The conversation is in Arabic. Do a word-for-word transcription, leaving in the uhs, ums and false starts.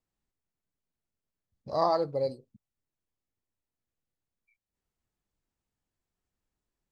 اه، عارف بلال.